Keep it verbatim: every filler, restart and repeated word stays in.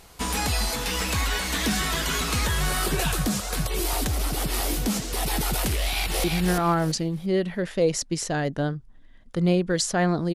In her arms and hid her face beside them. The neighbors silently